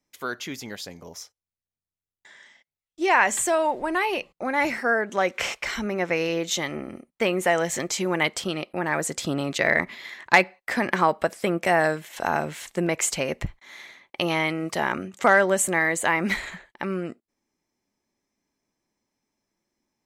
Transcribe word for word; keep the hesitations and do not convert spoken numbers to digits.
for choosing your singles. Yeah, so when I when I heard like coming of age and things I listened to when I teen when I was a teenager, I couldn't help but think of of the mixtape. And um, for our listeners, I'm I'm